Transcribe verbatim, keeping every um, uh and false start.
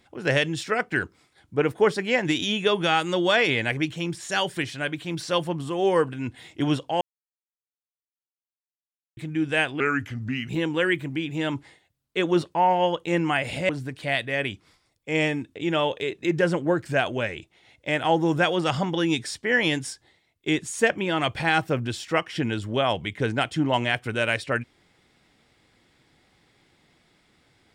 I was the head instructor. But of course, again, the ego got in the way, and I became selfish, and I became self-absorbed, and it was all can do that. Larry can beat him. Larry can beat him. It was all in my head. It was the cat daddy. And, you know, it, it doesn't work that way. And although that was a humbling experience, it set me on a path of destruction as well, because not too long after that, I started